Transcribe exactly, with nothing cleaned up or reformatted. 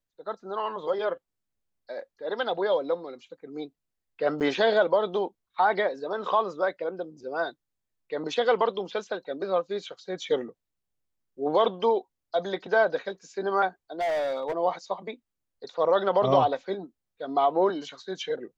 افتكرت ان انا وانا صغير آه، تقريبا ابويا ولا امي ولا مش فاكر مين كان بيشغل برضو حاجه زمان خالص بقى، الكلام ده من زمان. كان بيشغل برضو مسلسل كان بيظهر فيه شخصيه شيرلوك. وبرضو قبل كده دخلت السينما انا وانا واحد صاحبي، اتفرجنا برضو اه. على فيلم كان معمول لشخصيه شيرلوك.